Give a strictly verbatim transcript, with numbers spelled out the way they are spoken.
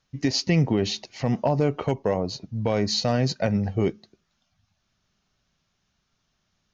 It distinguished from other cobras by size and hood.